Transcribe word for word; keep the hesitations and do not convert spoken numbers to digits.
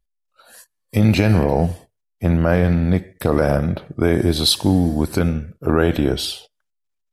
In general, in Myanikaland there is a school within a radius.